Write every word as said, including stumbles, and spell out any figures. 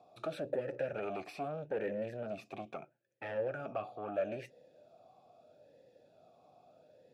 busca su cuarta reelección por el mismo distrito, ahora bajo la lista